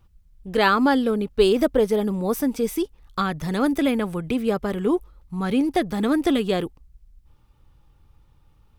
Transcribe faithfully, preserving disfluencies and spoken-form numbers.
గ్రామాల్లోని పేద ప్రజలను మోసం చేసి ఆ ధనవంతులైన వడ్డీ వ్యాపారులు మరింత ధనవంతులయ్యారు.